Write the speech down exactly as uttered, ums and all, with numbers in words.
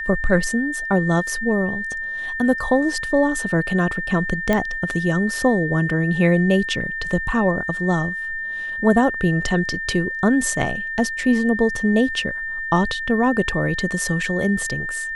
For persons are love's world, and the coldest philosopher cannot recount the debt of the young soul wandering here in nature to the power of love, without being tempted to unsay, as treasonable to nature, aught derogatory to the social instincts.